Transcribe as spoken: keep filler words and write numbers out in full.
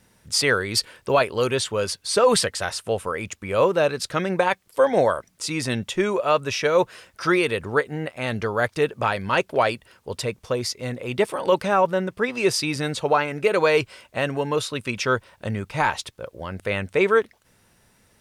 series. The White Lotus was so successful for H B O that it's coming back for more. Season two of the show, created, written, and directed by Mike White, will take place in a different locale than the previous season's Hawaiian Getaway and will mostly feature a new cast. But one fan favorite